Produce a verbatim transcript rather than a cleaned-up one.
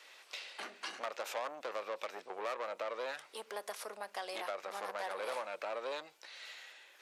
Marta Font, per part del Partit Popular, bona tarda. I Plataforma Calera, I Plataforma bona tarda. Calera, bona tarda.